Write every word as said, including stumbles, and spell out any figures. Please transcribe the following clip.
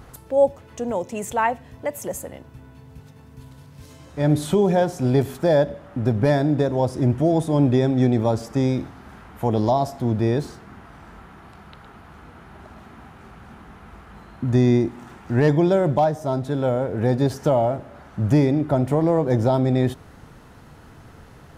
spoke to Northeast Live. Let's listen in. M S U has lifted the ban that was imposed on D M University for the last two days. The regular Vice Chancellor, Registrar, Dean, Controller of Examination